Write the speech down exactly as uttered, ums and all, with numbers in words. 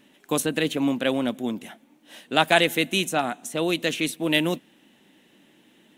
că o să trecem împreună puntea. La care fetița se uită și îi spune, nu